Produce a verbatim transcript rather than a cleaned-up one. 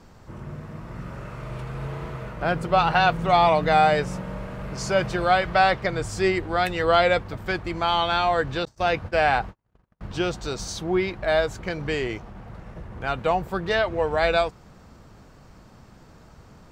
That's about half throttle, guys. Set you right back in the seat, run you right up to fifty mile an hour just like that. Just as sweet as can be. Now don't forget, we're right out